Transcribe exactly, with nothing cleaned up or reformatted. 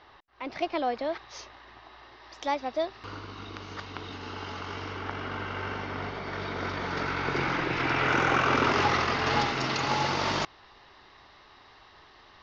Ein Trecker, Leute. Bis gleich, warte.